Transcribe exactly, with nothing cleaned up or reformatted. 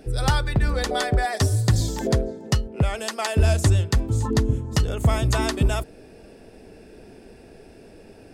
So I'll be doing my best, learning my lessons, still find time enough.